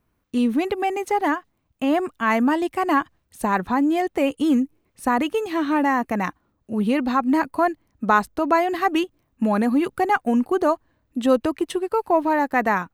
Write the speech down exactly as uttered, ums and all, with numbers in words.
Event ᱢᱮᱹᱱᱮᱡᱟᱨᱟᱜ ᱮᱢ ᱟᱭᱢᱟ ᱞᱮᱠᱟᱱᱟᱜ ᱥᱟᱨᱵᱷᱟᱨ ᱧᱮᱞᱛᱮ ᱤᱧ ᱥᱟᱹᱨᱤᱜᱮᱧ ᱦᱟᱦᱟᱲᱟ ᱟᱠᱟᱱᱟ ᱾ ᱩᱭᱦᱟᱹᱨ ᱵᱷᱟᱵᱱᱟ ᱠᱷᱚᱱ ᱵᱟᱥᱛᱚᱵᱟᱭᱚᱱ ᱦᱟᱹᱵᱤᱡ, ᱢᱚᱱᱮ ᱦᱩᱭᱩᱜ ᱠᱟᱱᱟ ᱩᱱᱠᱩ ᱫᱚ ᱡᱚᱛᱚ ᱠᱤᱪᱷᱩ ᱜᱮᱠᱚ ᱠᱚᱵᱷᱟᱨ ᱟᱠᱟᱫᱟ ᱾